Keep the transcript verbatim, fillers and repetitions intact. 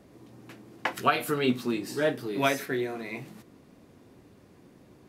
White for me, please. Red, please. White for Yoni.